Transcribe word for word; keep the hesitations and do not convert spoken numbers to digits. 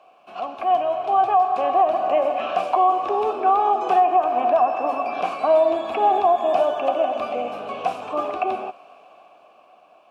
Aunque no pueda tenerte con tu nombre a mi lado, aunque no deba quererte, porque